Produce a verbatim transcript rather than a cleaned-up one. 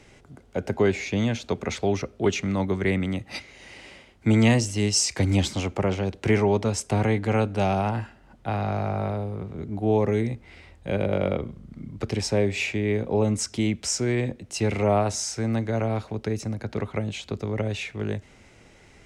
такое ощущение, что прошло уже очень много времени. Меня здесь, конечно же, поражает природа, старые города, горы, потрясающие ландскейпсы, террасы на горах, вот эти, на которых раньше что-то выращивали.